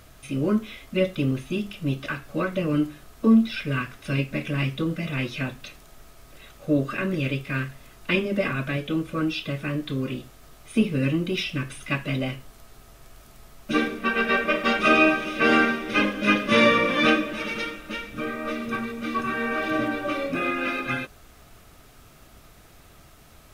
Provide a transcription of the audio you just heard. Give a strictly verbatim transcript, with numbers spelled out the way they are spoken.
wird die Musik mit Akkordeon und Schlagzeugbegleitung bereichert. Hochamerika, eine Bearbeitung von Stefan Dori. Sie hören die Schnapskapelle.